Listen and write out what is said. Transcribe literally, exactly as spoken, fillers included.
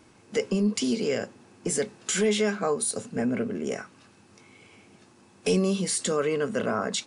The interior is a treasure house of memorabilia. Any historian of the Raj